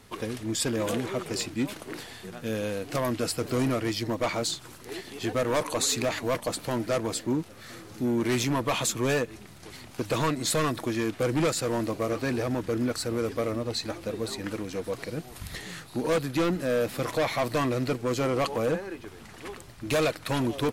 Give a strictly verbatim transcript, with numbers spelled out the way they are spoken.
موسی لیانی هر کسی دید طبعا دستگاهینا رژیم بحث جبر ورق السلاح ورق استان در بس بو و رژیم بحث روی به دهان انسان که برمیلا سروان دا براده لی همه برمیلا سروان دا برانه دا سلاح در بس یندر وجا باد کرد و آد دیان فرقه حفظان لندر باجار رقبه گلک تانگ و توپ